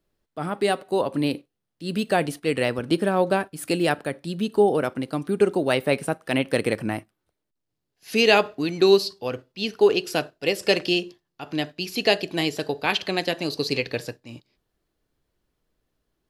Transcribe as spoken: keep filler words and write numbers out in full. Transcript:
वहाँ पे आपको अपने टीवी का डिस्प्ले ड्राइवर दिख रहा होगा। इसके लिए आपका टीवी को और अपने कंप्यूटर को वाईफाई के साथ कनेक्ट करके रखना है। फिर आप विंडोज़ और पी को एक साथ प्रेस करके अपना पीसी का कितना हिस्सा को कास्ट करना चाहते हैं उसको सिलेक्ट कर सकते हैं।